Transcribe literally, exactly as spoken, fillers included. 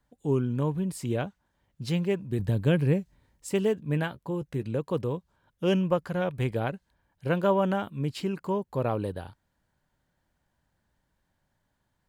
ᱩᱞ-ᱱᱚᱵᱷᱤᱱᱥᱤᱭᱟ ᱡᱮᱜᱮᱫ ᱵᱤᱨᱫᱟᱹᱜᱟᱲ ᱨᱮ ᱥᱮᱞᱮᱫ ᱢᱮᱱᱟᱜ ᱠᱚ ᱛᱤᱨᱞᱟᱹ ᱠᱚᱫᱚ ᱟᱹᱱ ᱵᱟᱠᱷᱨᱟ ᱵᱷᱮᱜᱟᱨ ᱨᱟᱸᱜᱟᱣᱱᱟ ᱢᱤᱪᱷᱤᱞ ᱠᱚ ᱠᱚᱨᱟᱣ ᱞᱮᱫᱟ ᱾